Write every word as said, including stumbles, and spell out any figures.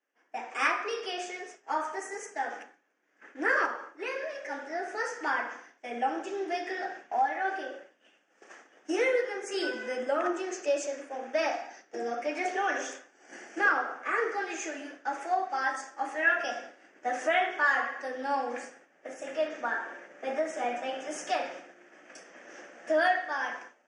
the applications of the system. Now, let me come to the first part, the launching vehicle or rocket. Here you can see the launching station from where the rocket is launched. Now, I am going to show you a four parts of a rocket. The front part, the nose. The second part, where the satellites is kept. Third part,